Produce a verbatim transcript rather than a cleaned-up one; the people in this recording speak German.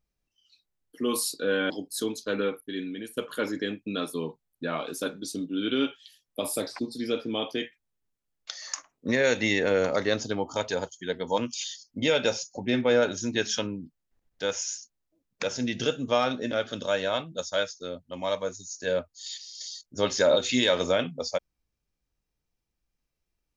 plus äh, Korruptionsfälle für den Ministerpräsidenten. Also ja, ist halt ein bisschen blöde. Was sagst du zu dieser Thematik? Ja, die äh, Allianz der Demokraten hat wieder gewonnen. Ja, das Problem war ja, es sind jetzt schon, das, das sind die dritten Wahlen innerhalb von drei Jahren. Das heißt, äh, normalerweise ist der, soll es ja vier Jahre sein. Das heißt,